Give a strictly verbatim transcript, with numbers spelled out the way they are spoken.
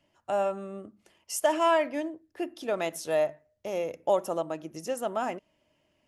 Emm, işte, her gün kırk kilometre, eee, ortalama gideceğiz ama, hani